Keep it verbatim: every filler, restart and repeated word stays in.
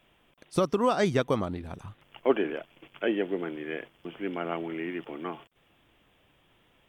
ဆိုတော့သူတို့ကအဲ့ရက်ကွက်မှာနေတာလားဟုတ်တယ်ဗျအဲ့ရက်ကွက်မှာနေတဲ့မွတ်စလင်မာလာဝင်လေးတွေပေါ့နော်